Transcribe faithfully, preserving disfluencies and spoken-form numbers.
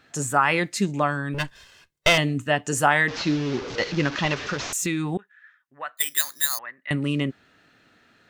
desire to learn and that desire to, you know, kind of pursue what they don't know and, and lean in.